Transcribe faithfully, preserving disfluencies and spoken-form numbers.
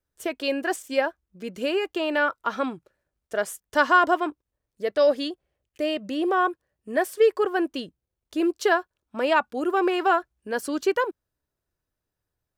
स्वास्थ्यकेन्द्रस्य विधेयकेन अहं त्रस्तः अभवम्, यतो हि ते बीमां न स्वीकुर्वन्ति, किं च मया पूर्वमेव न सूचितम्।